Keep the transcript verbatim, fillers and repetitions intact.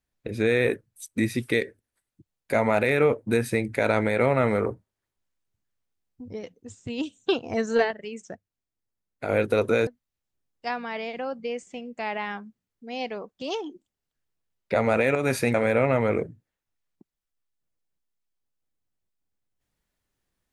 Ese dice que camarero desencaramerónamelo. Eh, sí, es la risa. A ver, trata de Camarero desencaramero. ¿Qué? camarero desencaramerónamelo.